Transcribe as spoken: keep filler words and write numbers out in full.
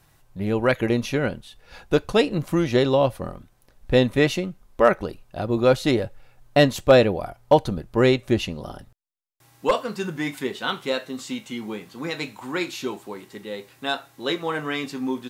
Neil Record Insurance, the Clayton Frugier Law Firm, Penn Fishing, Berkeley, Abu Garcia, and Spiderwire, Ultimate Braid Fishing Line. Welcome to The Big Fish. I'm Captain C T Williams. We have a great show for you today. Now, late morning rains have moved